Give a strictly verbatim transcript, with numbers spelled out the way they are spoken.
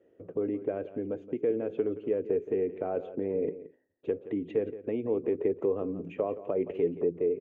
थोड़ी क्लास में मस्ती करना शुरू किया। जैसे क्लास में जब टीचर नहीं होते थे तो हम शॉक फाइट खेलते थे।